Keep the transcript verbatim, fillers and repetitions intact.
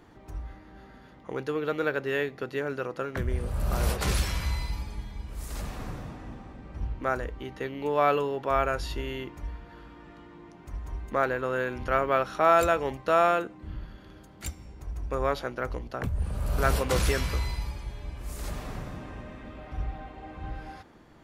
Aumenta muy grande la cantidad de cotillas al derrotar al enemigo. Vale, pues sí. Vale, y tengo algo para si... Vale, lo de entrar al Valhalla con tal. Pues vamos a entrar con tal. En plan con doscientos.